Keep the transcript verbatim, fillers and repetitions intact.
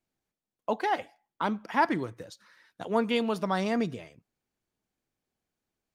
Okay, I'm happy with this. That one game was the Miami game.